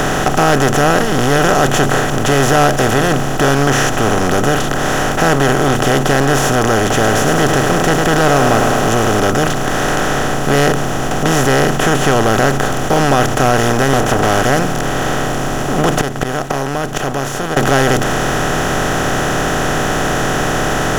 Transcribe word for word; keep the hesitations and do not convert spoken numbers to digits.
adeta yarı açık cezaevine dönmüş durumdadır. Her bir ülke kendi sınırları içerisinde bir takım tedbirler almak zorundadır. Ve biz de Türkiye olarak on Mart tarihinden itibaren bu tedbiri alma çabası ve gayret